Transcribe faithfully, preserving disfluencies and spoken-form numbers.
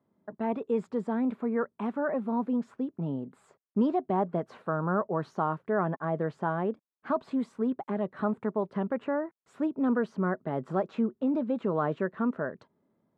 Our bed is designed for your ever-evolving sleep needs. Need a bed that's firmer or softer on either side? Helps you sleep at a comfortable temperature? Sleep Number smart beds let you individualize your comfort.